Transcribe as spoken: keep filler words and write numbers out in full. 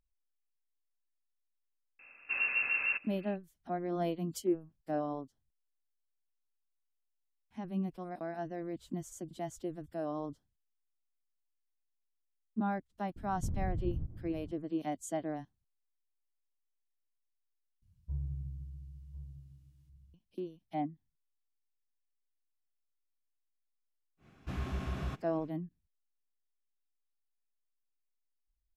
Made of, or relating to, gold. Having a color or other richness suggestive of gold. Marked by prosperity, creativity, et cetera. E N Golden.